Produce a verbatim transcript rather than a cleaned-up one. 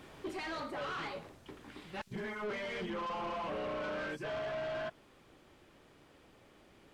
Pretend I'll die. Doing yours.